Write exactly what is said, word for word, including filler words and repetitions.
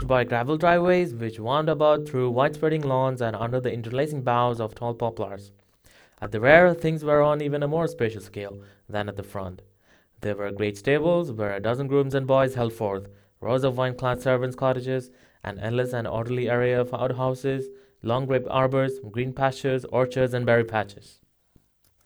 by gravel driveways which wound about through wide-spreading lawns and under the interlacing boughs of tall poplars. At the rear, things were on even a more spacious scale than at the front. There were great stables where a dozen grooms and boys held forth, rows of vine-clad servants' cottages, an endless and orderly array of outhouses, long grape arbors, green pastures, orchards, and berry patches.